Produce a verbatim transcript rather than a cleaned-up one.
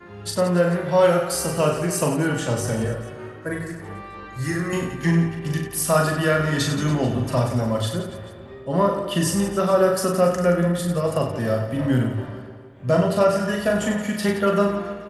İşten derdim hala kısa tatili savunuyorum şahsen ya. Hani yirmi gün gidip sadece bir yerde yaşadığım oldu tatil amaçlı. Ama kesinlikle hala kısa tatiller benim için daha tatlı ya. Bilmiyorum. Ben o tatildeyken çünkü tekrardan